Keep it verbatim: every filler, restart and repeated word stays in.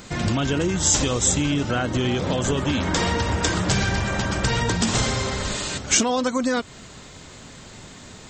مجله سیاسی رادیوی آزادی. شنوندگان